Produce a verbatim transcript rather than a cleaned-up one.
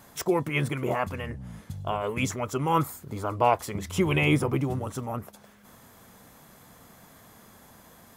Scorpion's gonna be happening uh, at least once a month. These unboxings, Q and A's, I'll be doing once a month.